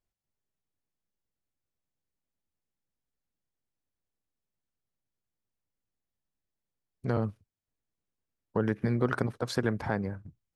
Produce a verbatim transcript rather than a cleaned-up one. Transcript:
اه، والاتنين دول كانوا في نفس الامتحان يعني.